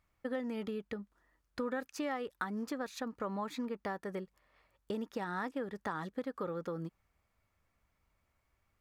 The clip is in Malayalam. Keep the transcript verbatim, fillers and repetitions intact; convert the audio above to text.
നേടിയിട്ടും തുടർച്ചയായി അഞ്ച് വർഷം പ്രൊമോഷൻ കിട്ടാത്തതിൽ എനിക്ക് ആകെ ഒരു താല്പര്യക്കുറവ് തോന്നി.